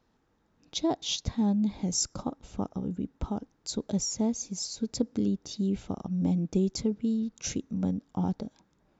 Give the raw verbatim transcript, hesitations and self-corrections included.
Judge Tan has called for A report to assess his suitability for A mandatory treatment order